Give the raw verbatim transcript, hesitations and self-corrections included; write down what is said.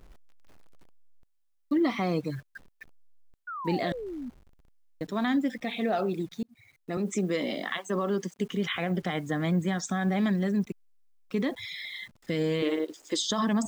كل حاجة بالأغاني. طب أنا عندي فكرة حلوة قوي ليكي. لو انت ب... عايزة برضو تفتكري الحاجات بتاعت زمان دي، اصلا دايما لازم تك- كده في في الشهر مثلا